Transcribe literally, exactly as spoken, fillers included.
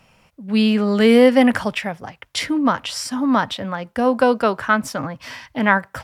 We live in a culture of like too much, so much, and like go, go, go constantly. And our